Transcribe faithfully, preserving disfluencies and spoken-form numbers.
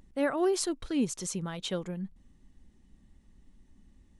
They are always so pleased to see my children.